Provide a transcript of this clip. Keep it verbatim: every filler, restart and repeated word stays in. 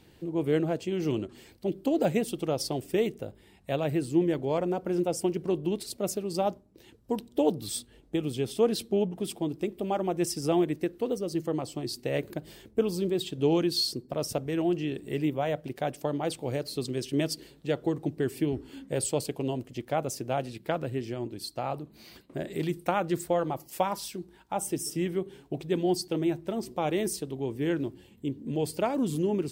no governo Ratinho Júnior. Então, toda a reestruturação feita, ela resume agora na apresentação de produtos para ser usado por todos, pelos gestores públicos, quando tem que tomar uma decisão, ele ter todas as informações técnicas, pelos investidores, para saber onde ele vai aplicar de forma mais correta os seus investimentos, de acordo com o perfil é, socioeconômico de cada cidade, de cada região do Estado. É, ele está de forma fácil, acessível, o que demonstra também a transparência do governo em mostrar os números